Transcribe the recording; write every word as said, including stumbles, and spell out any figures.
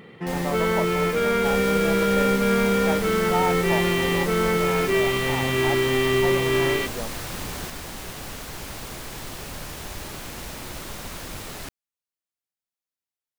เราต้องขอโทษด้วยนะครับเป็นการผิดพลาดของทีมงานแถลงข่าวครับถ้ายังไงเดี๋ยว